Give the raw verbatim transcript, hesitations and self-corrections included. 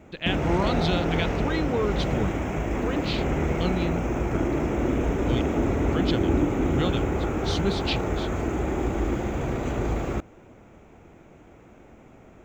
At Baranza, I got three words for you. French onion pepper. Oh yeah, French onion. Real onions. Swiss cheese.